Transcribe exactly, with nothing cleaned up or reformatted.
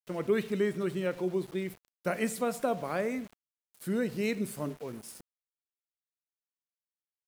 schon mal durchgelesen durch den Jakobusbrief. Da ist was dabei für jeden von uns.